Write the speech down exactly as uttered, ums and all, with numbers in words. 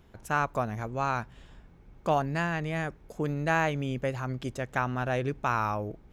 ทราบก่อนนะครับว่าก่อนหน้านี้คุณได้มีไปทำกิจกรรมอะไรหรือเปล่า